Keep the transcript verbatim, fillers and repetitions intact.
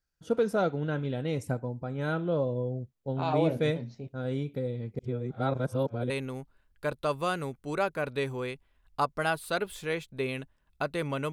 Yo pensaba con una milanesa acompañarlo o un, o un Ah, bueno, bife también, sí. ahí que, que dio barra sopa, ¿vale? ਨੂੰ ਕਰਤੱਵਾਂ ਨੂੰ ਪੂਰਾ ਕਰਦੇ ਹੋਏ ਆਪਣਾ ਸਰਬਸ਼੍ਰੇਸ਼ਠ ਦੇਣ ਅਤੇ ਮਨੋ